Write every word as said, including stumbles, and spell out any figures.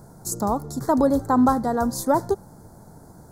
store, kita boleh tambah dalam seratus